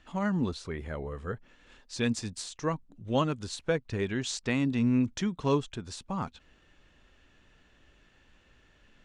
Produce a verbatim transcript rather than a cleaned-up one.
harmlessly, however, since it struck one of the spectators standing too close to the spot.